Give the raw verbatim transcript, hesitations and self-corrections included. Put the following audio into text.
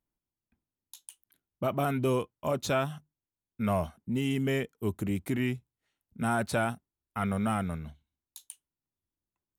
Kpakpando ọcha nọ n'ime okirikiri na-acha anụnụ anụnụ.